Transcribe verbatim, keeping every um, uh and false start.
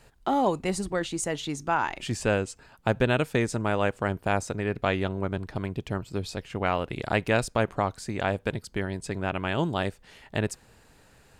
Oh, this is where she says she's bi. She says, I've been at a phase in my life where I'm fascinated by young women coming to terms with their sexuality. I guess by proxy, I have been experiencing that in my own life, and it's